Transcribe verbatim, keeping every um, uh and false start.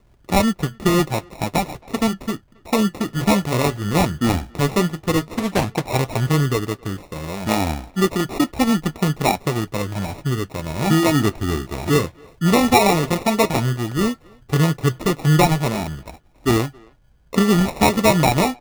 단 득표 자체가 사 퍼센트 포인트 이상 벌어지면 네. 결선 투표를 치르지 않고 바로 당선이 되기로 돼 있어요. 네. 근데 지금 칠 퍼센트 포인트를 앞서고 있다고 제가 말씀드렸잖아요. 중간 대표들이죠. 네. 이런 상황에서 선거 당국이 그냥 대표 중단해서 나옵니다. 왜요? 그리고 이십사 시간 만에